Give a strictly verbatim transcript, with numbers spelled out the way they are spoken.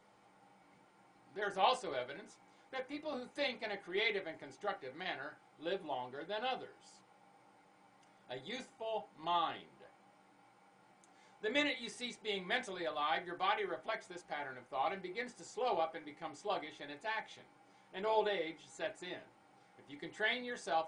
There's also evidence that people who think in a creative and constructive manner live longer than others. A youthful mind. The minute you cease being mentally alive, your body reflects this pattern of thought and begins to slow up and become sluggish in its action, and old age sets in. If you can train yourself